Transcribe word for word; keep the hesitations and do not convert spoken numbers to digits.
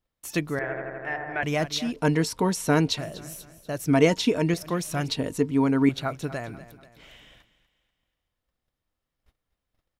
Instagram at mariachi underscore Sanchez. That's mariachi underscore Sanchez if you want to reach out to them.